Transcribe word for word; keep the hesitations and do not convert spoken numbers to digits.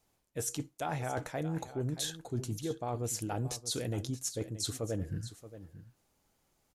Es gibt daher keinen Grund, kultivierbares Land zu Energiezwecken zu verwenden.